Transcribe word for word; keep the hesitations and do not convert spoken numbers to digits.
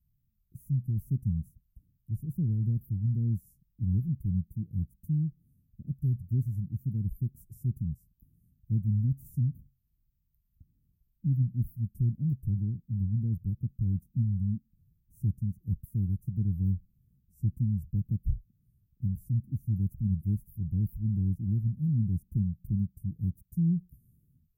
feature settings. This also rolled out for Windows eleven twenty-two H two. The update addresses an issue that affects settings. They do not sync even if you turn on the toggle on the Windows backup page in the settings app. So that's a bit of a settings backup and sync issue that's been addressed for both Windows eleven and Windows ten twenty-two H two.